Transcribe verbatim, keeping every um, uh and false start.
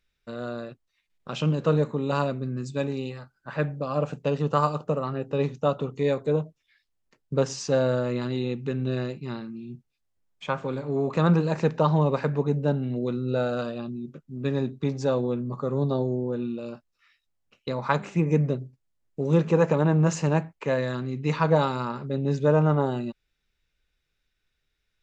آه، عشان إيطاليا كلها بالنسبة لي أحب أعرف التاريخ بتاعها أكتر عن التاريخ بتاع تركيا وكده. بس آه، يعني بن يعني مش عارف أقول إيه. وكمان الأكل بتاعهم أنا بحبه جدا، وال يعني بين البيتزا والمكرونة وال يعني وحاجات كتير جدا. وغير كده كمان الناس هناك، يعني دي حاجة بالنسبة لي أنا أنا